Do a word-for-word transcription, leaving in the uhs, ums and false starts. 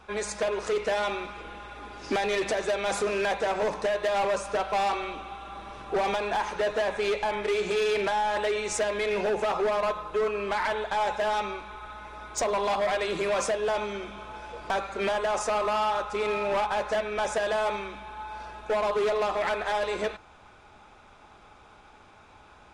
مسك الختام من التزم سنته اهتدى واستقام ومن أحدث في أمره ما ليس منه فهو رد مع الآثام. صلى الله عليه وسلم أكمل صلاة وأتم سلام ورضي الله عن آله